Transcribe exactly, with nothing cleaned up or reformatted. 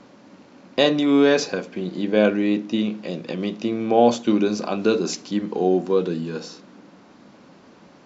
N U S has been evaluating and admitting more students under the scheme over the years